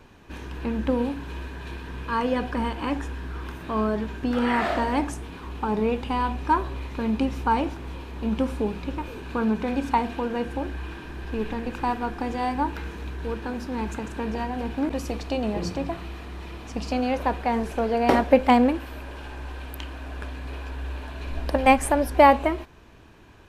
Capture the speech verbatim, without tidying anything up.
Into आई आपका है x और पी है आपका एक्स और रेट है आपका ट्वेंटी फाइव इंटू फोर, ठीक है, फोर में twenty five four by four, तो ये ट्वेंटी फाइव आपका जाएगा फोर टर्म्स में एक्स एक्स कट जाएगा, लेकिन टू सिक्सटीन ईयर्स, ठीक है, सिक्सटीन ईयर्स आपका आंसर हो जाएगा यहाँ पे टाइमिंग। तो नेक्स्ट सम्स पे आते हैं।